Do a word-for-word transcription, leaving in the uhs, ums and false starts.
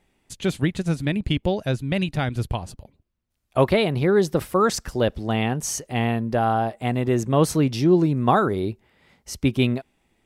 just reaches as many people as many times as possible. Okay, and here is the first clip, Lance, and uh, and it is mostly Julie Murray speaking